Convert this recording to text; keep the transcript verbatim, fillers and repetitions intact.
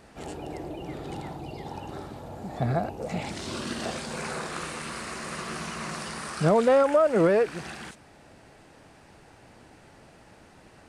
No damn wonder it.